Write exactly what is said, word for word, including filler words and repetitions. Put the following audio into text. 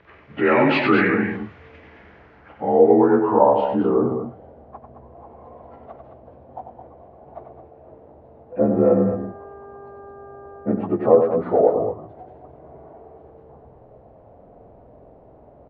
downstream, all the way across here, and then into the charge controller.